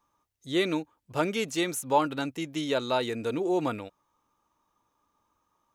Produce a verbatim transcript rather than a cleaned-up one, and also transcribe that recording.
ಏನು ಭಂಗಿ James bond ನಂತಿದ್ದೀಯಲ್ಲಾ ಎಂದನು ಓಮನು.